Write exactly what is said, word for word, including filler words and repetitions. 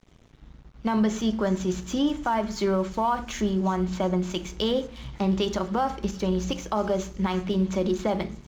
Number sequence is T five zero four three one seven six A and date of birth is twenty-sixth August nineteen thirty-seven.